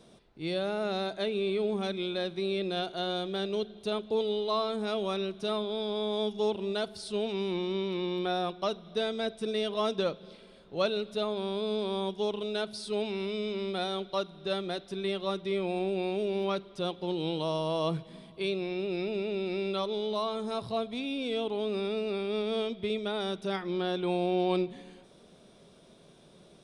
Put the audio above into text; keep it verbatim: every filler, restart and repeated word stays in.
يا أيها الذين آمنوا اتقوا الله ولتنظر نفس ما قدمت لغد ولتنظر نفس ما قدمت لغد واتقوا الله إن الله خبير بما تعملون.